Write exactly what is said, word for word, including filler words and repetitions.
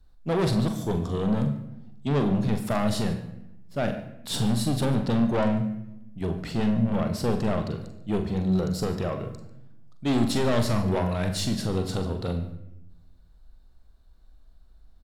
那为什么是混合呢？因为我们可以发现，在城市中的灯光有偏暖色调的，也有偏冷色调的。例如街道上往来汽车的车头灯，